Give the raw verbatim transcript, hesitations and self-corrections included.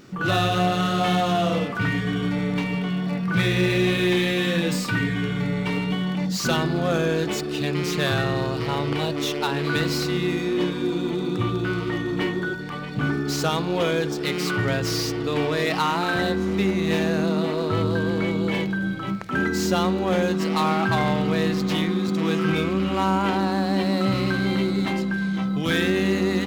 Love you, miss you. Some words can tell how much I miss you. Some words express the way I feel. Some words are always used with moonlight. With